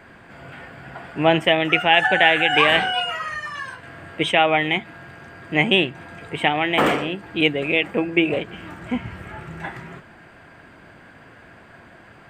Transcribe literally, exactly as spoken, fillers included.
One seventy five का target दिया है पेशावर ने, नहीं पेशावर ने नहीं, ये देखिए टूक भी गई।